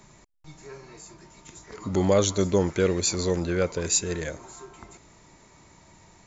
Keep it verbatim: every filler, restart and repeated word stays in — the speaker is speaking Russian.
бумажный дом первый сезон девятая серия